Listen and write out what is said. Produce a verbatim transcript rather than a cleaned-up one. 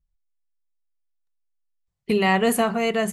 Claro, esa federación